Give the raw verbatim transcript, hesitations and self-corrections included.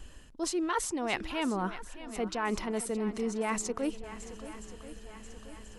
Well, she must know Aunt Pamela, said John Tennyson enthusiastically.